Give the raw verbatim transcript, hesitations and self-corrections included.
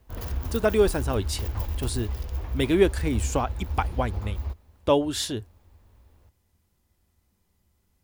这在六月三十号以前哦，就是每个月可以刷一百万以内，都是